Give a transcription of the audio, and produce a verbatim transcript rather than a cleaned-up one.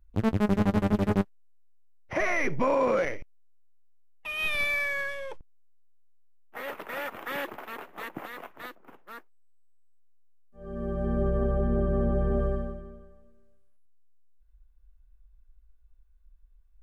Hey, boy!